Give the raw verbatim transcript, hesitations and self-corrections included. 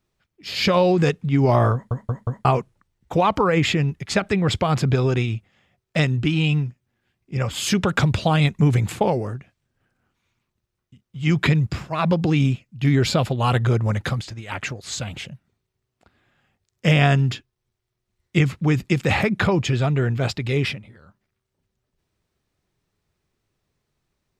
show that you are out cooperation, accepting responsibility, and being, you know, super compliant moving forward, you can probably do yourself a lot of good when it comes to the actual sanction. And if with if the head coach is under investigation here,